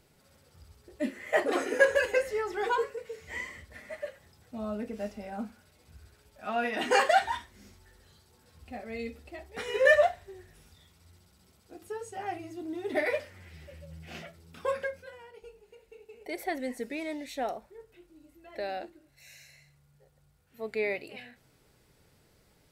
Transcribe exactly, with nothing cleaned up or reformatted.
This feels wrong. Oh, look at that tail. Oh yeah. Cat rape, cat rape. That's so sad, he's been neutered. Poor Maddie. This has been Sabrina and Rochelle. The vulgarity.